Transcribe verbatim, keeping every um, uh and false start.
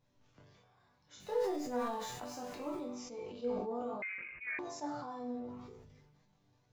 Что ты знаешь о сотруднице Егора Сахаевой?